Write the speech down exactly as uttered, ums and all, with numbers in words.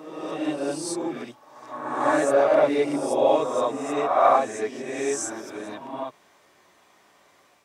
descobrir. Mas dá para ver aqui nos lodos alguns detalhes aqui desses, por exemplo, uma